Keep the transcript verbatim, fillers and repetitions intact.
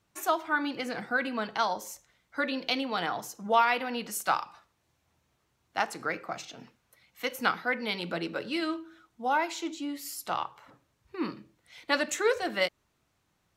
Self-harming isn't hurting one else, hurting anyone else. Why do I need to stop? That's a great question. If it's not hurting anybody but you, why should you stop? Hmm. Now the truth of it